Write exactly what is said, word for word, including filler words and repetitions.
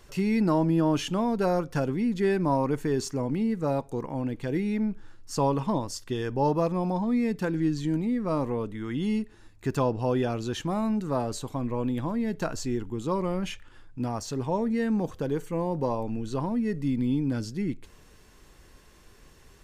تی نامی آشنا در ترویج معارف اسلامی و قرآن کریم سال هاست که با برنامه‌های تلویزیونی و رادیویی، کتاب‌های ارزشمند و سخنرانی‌های تأثیرگذارش نسل‌های مختلف را با آموزه‌های دینی نزدیک